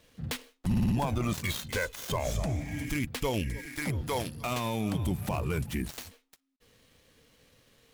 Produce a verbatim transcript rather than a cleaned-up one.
Módulos Stetson, Triton, Triton, alto-falantes.